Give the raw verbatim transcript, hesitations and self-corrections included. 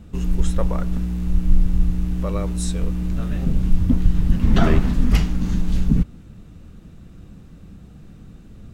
o curso de trabalho. Palavra do Senhor. Amém. Amém.